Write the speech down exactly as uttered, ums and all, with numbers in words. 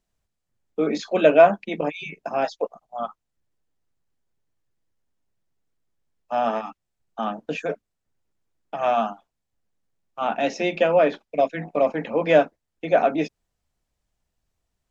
तो इसको लगा कि भाई हाँ इसको हाँ हाँ हाँ हाँ तो शु- हाँ हाँ ऐसे ही क्या हुआ, इसको प्रॉफिट प्रॉफिट हो गया। ठीक है अब ये